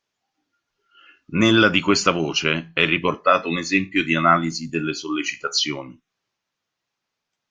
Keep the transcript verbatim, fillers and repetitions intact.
Nella di questa voce è riportato un esempio di analisi delle sollecitazioni.